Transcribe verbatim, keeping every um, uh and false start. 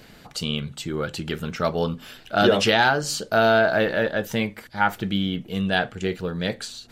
team to uh, to give them trouble. And uh, yeah. the Jazz, uh, I, I think, have to be in that particular mix.